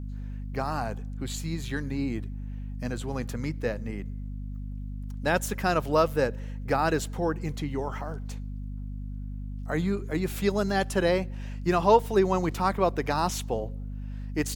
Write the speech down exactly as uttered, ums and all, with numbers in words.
God who sees your need and is willing to meet that need. That's the kind of love that God has poured into your heart. Are you, are you feeling that today? You know, hopefully when we talk about the gospel, it's